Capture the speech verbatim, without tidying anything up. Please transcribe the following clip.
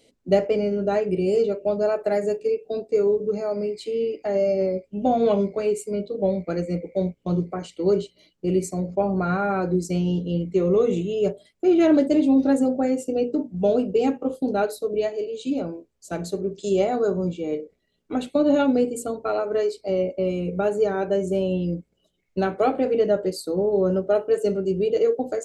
dependendo da igreja, quando ela traz aquele conteúdo realmente é, bom, é um conhecimento bom, por exemplo, como quando pastores, eles são formados em, em teologia, e geralmente eles vão trazer um conhecimento bom e bem aprofundado sobre a religião, sabe, sobre o que é o evangelho. Mas quando realmente são palavras é, é, baseadas em na própria vida da pessoa, no próprio exemplo de vida, eu confesso